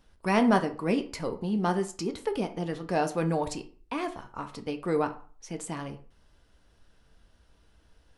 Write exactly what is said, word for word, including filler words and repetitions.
Grandmother Great told me mothers did forget their little girls were naughty ever after they grew up, said Sally.